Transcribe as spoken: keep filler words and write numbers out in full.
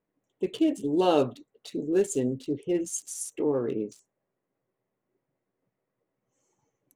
The kids loved to listen to his stories.